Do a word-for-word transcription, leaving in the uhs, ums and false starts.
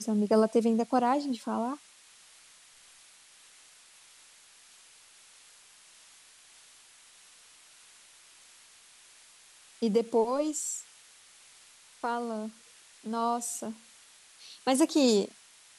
sua amiga, ela teve ainda coragem de falar? E depois fala, nossa. Mas aqui,